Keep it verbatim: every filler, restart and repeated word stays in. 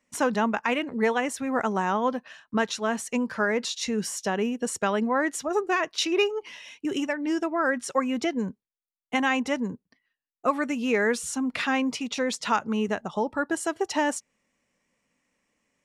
so dumb, but I didn't realize we were allowed, much less encouraged, to study the spelling words. Wasn't that cheating? You either knew the words or you didn't. And I didn't. Over the years, some kind teachers taught me that the whole purpose of the test